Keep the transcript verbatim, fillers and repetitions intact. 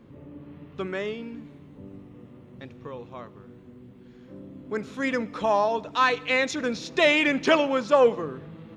the Maine and Pearl Harbor. When freedom called, I answered and stayed until it was over.